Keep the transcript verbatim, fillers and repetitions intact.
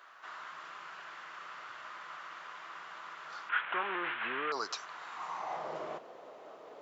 Что мне делать?